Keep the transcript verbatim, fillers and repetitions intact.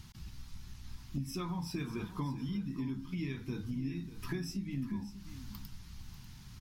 Ils s'avancèrent vers Candide et le prièrent à dîner très civilement.